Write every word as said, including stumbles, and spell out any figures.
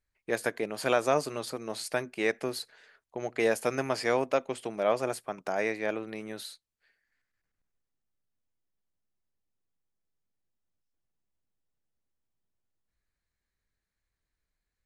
Y hasta que no se las das, no se no se están quietos, como que ya están demasiado acostumbrados a las pantallas ya los niños.